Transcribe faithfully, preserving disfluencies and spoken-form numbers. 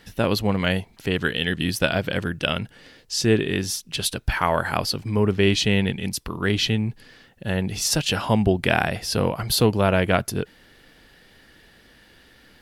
That was one of my favorite interviews that I've ever done. Sid is just a powerhouse of motivation and inspiration, and he's such a humble guy. So I'm so glad I got to